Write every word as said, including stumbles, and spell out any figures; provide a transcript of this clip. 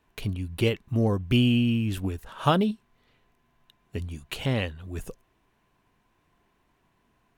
Can you get more bees with honey than you can with